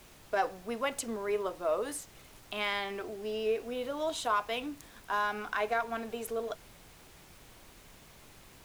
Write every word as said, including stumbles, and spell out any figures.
but we went to Marie Laveau's and we, we did a little shopping. Um, I got one of these little